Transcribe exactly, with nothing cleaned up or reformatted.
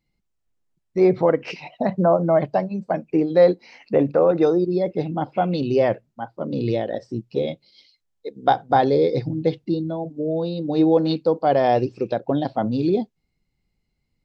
Sí, porque no, no es tan infantil del, del todo, yo diría que es más familiar, más familiar, así que eh, va- vale, es un destino muy, muy bonito para disfrutar con la familia.